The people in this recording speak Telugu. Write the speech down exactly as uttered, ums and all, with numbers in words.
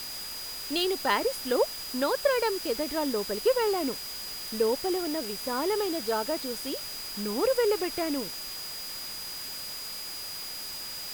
నేను పారిస్లో నోత్ర డేమ్ కేథడ్రాల్ లోపలికి వెళ్ళాను, లోపల ఉన్న విశాలమైన జాగా చూసి నోరు వెళ్ళబెట్టాను.